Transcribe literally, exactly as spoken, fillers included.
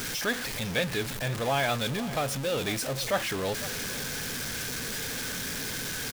strict, inventive, and rely on the new possibilities of structural